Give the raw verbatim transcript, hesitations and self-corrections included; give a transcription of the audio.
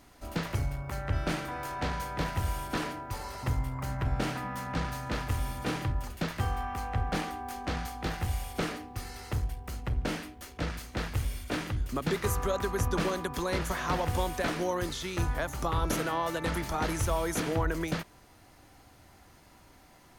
My biggest brother is the one to blame for how I bumped that Warren G. F-bombs and all, and everybody's always warning me.